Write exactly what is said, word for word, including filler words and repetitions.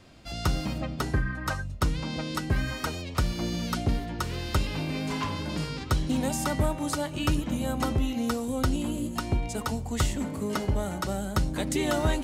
Nina sababu zaidi ya mabilioni za kukushukuru Baba, kati ya wengi